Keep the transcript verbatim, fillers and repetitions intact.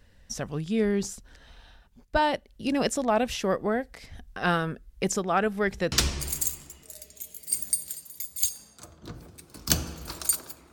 several years. But, you know, it's a lot of short work. Um, it's a lot of work that...